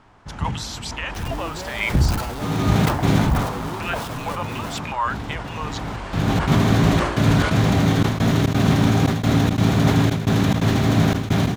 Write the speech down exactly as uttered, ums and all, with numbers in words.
Scopes schedule those things, but for the most part, it was.